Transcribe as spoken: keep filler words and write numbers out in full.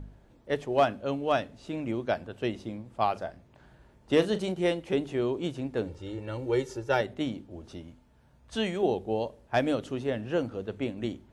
H 一 N 一 新流感的最新发展。截至今天，全球疫情等级能维持在第五级。至于我国，还没有出现任何的病例。